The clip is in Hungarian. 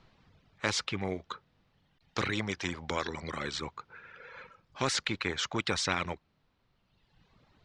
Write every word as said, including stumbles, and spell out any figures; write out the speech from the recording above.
Eszkimók, primitív barlangrajzok, haszkik és kutyaszánok,